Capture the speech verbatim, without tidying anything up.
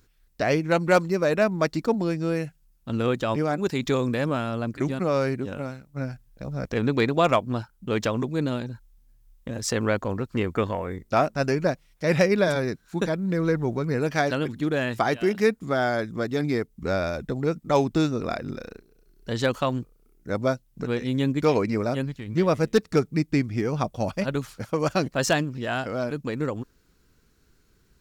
chạy rầm rầm như vậy đó mà chỉ có mười người. Mình lựa chọn đúng cái thị trường để mà làm kinh doanh. Đúng rồi, đúng dạ. rồi. Đúng rồi. Tiệm nước Mỹ nó quá rộng mà, lựa chọn đúng cái nơi đó. Yeah, xem ra còn rất nhiều cơ hội. Đó, thành thử là cái đấy là Phú Khánh nêu lên một vấn đề rất hay. Đó là một chủ đề. Phải yeah. khuyến khích và và doanh nghiệp uh, trong nước đầu tư ngược lại là... Tại sao không? Dạ vâng. Vì nhân cái cơ hội nhiều lắm. Cái chuyện nhưng mà phải tích cực đi tìm hiểu, học hỏi. À, đúng. Vâng. Phải sang, dạ, vâng. Nước Mỹ nó rộng.